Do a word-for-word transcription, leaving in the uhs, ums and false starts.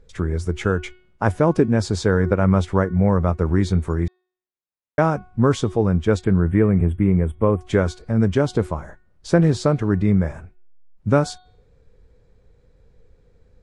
history as the church, I felt it necessary that I must write more about the reason for Easter. God, merciful and just in revealing his being as both just and the justifier, sent his Son to redeem man. Thus,